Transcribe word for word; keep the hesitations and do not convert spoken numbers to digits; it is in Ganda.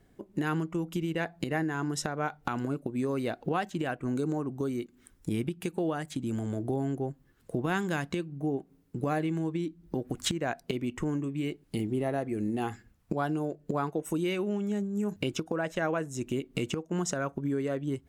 n'amutuukirira era n'amusaba amuwe ku byoya waakiri atungemu olugoye yeebikkeko waakiri mu mugongo, kubanga ate gwo gwali mubi okukira ebitundu bye ebirala byonna. Wano Wankofu yeewuunya nnyo ekikolwa kya Wazzike eky'okumusaba ku byoya bye